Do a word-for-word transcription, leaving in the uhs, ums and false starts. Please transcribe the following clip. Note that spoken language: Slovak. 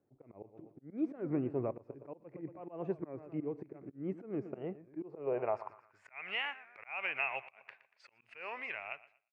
kúkam na loptu, nič sa nezmení v tom zápase. Tá lopta, keby padla na šestnáctky, hocikam, nič sa nestane, ty sa do jedenásku. Za mňa práve naopak. Som veľmi rád,